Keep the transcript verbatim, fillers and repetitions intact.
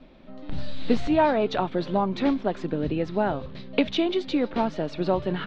The C R H offers long-term flexibility as well. If changes to your process result in